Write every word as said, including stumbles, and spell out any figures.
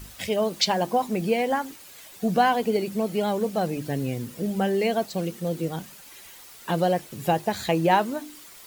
כשהלקוח מגיע אליו, הוא בא הרי כדי לקנות דירה, הוא לא בא והתעניין, הוא מלא רצון לקנות דירה, אבל ואתה חייב